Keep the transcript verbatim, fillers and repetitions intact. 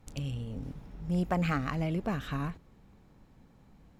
เอ่อมีปัญหาอะไรหรือเปล่าคะ